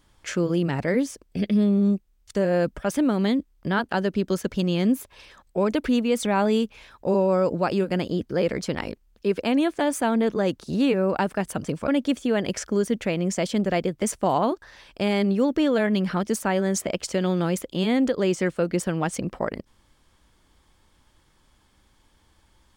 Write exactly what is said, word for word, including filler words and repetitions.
truly matters. The present moment, not other people's opinions or the previous rally or what you're going to eat later tonight. If any of that sounded like you, I've got something for you. I'm going to give you an exclusive training session that I did this fall, and you'll be learning how to silence the external noise and laser focus on what's important.